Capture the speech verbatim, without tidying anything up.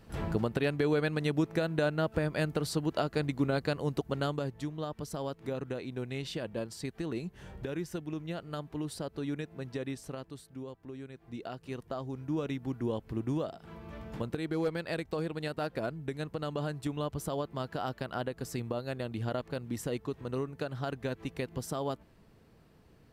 Kementerian B U M N menyebutkan dana P M N tersebut akan digunakan untuk menambah jumlah pesawat Garuda Indonesia dan Citylink dari sebelumnya enam puluh satu unit menjadi seratus dua puluh unit di akhir tahun dua ribu dua puluh dua. Menteri B U M N Erick Thohir menyatakan dengan penambahan jumlah pesawat maka akan ada keseimbangan yang diharapkan bisa ikut menurunkan harga tiket pesawat.